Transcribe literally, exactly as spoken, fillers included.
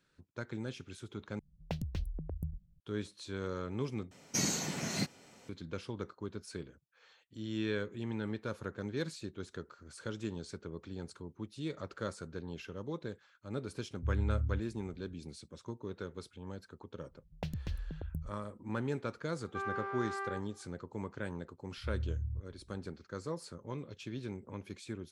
так или иначе присутствует конфликт. То есть э, нужно, пользователь дошел до какой-то цели. И именно метафора конверсии, то есть как схождение с этого клиентского пути, отказ от дальнейшей работы, она достаточно больна, болезненна для бизнеса, поскольку это воспринимается как утрата. А момент отказа, то есть на какой странице, на каком экране, на каком шаге респондент отказался, он очевиден, он фиксируется.